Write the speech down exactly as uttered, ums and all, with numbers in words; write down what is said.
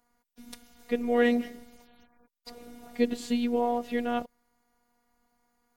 Good morning. Good to see you all if you're not